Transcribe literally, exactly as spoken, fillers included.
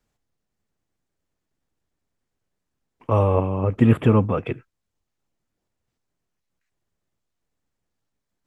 اه اديني اختيارات بقى كده.